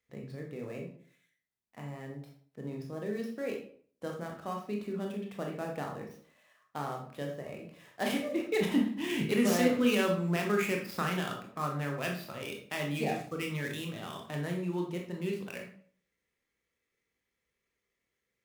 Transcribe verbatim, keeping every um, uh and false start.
things are doing. And the newsletter is free. Does not cost me two hundred twenty-five dollars. Um, just saying. It is but, simply a membership sign up on their website, and you yeah. just put in your email, and then you will get the newsletter.